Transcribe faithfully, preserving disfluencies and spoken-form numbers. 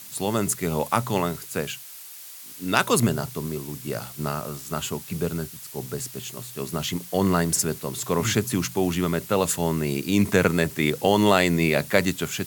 slovenského, ako len chceš. Ako sme na tom my ľudia na, s našou kybernetickou bezpečnosťou, s našim online svetom? Skoro všetci už používame telefóny, internety, online a kadečo všetko.